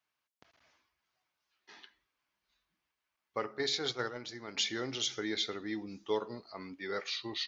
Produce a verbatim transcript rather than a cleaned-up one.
Per peces de grans dimensions es faria servir un torn amb diversos